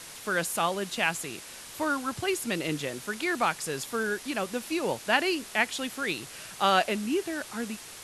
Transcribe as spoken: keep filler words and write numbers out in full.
for a solid chassis, for a replacement engine, for gearboxes, for, you know, the fuel. That ain't actually free. Uh, and neither are the